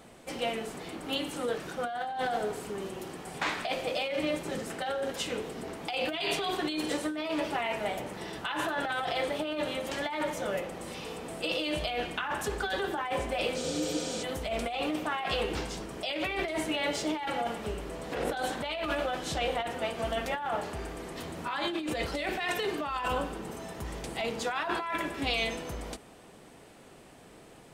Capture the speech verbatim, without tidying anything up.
Investigators need to look closely at the evidence to discover the truth. A great tool for this is a magnifying glass, also known as a hand used in the laboratory. It is an optical device that is used to produce a magnified image. Every investigator should have one of these. So today we're going to show you how to make one of your own. All you need is a clear plastic bottle, a dry marker pen,